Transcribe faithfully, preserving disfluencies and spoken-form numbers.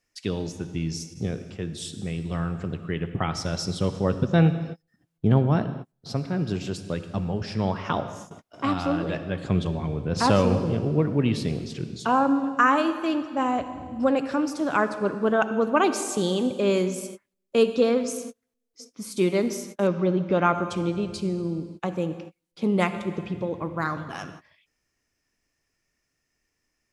skills that these, you know, kids may learn from the creative process and so forth. But then, you know what? Sometimes there's just like emotional health uh, that, that comes along with this. Absolutely. So, you know, what, what are you seeing with students? Um, I think that when it comes to the arts, what, what, uh, what I've seen is it gives the students a really good opportunity to, I think, connect with the people around them.